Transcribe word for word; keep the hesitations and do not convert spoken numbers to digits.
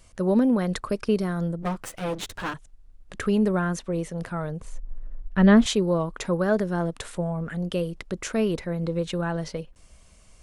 The woman went quickly down the box-edged path between the raspberries and currants, and as she walked, her well-developed form and gait betrayed her individuality.